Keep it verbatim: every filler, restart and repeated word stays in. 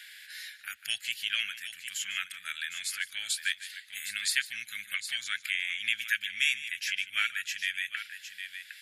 a pochi chilometri tutto sommato dalle nostre coste, e non sia comunque un qualcosa che inevitabilmente ci riguarda e ci deve